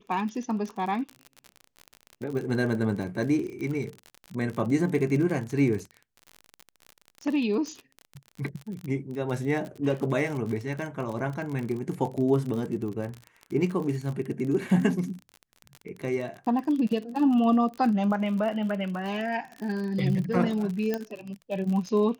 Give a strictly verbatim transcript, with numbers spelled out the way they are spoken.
apaan sih sampai sekarang? Bentar, bentar, bentar. Tadi ini main P U B G sampai ketiduran, serius? Serius? Nggak, maksudnya nggak kebayang loh. Biasanya kan kalau orang kan main game itu fokus banget gitu kan. Ini kok bisa sampai ketiduran? Kayak karena kan kegiatannya monoton, nembak-nembak, nembak-nembak, uh, nembak naik mobil, cari, cari musuh,